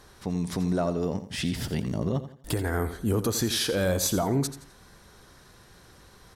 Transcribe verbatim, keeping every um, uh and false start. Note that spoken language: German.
vom, vom Lalo Schifrin, oder? Genau, ja, das ist äh, das Lang.